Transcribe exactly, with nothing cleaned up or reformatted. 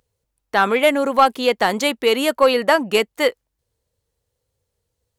தமிழன் உருவாக்கிய தஞ்சை பெரிய கோயில் தான் கெத்து.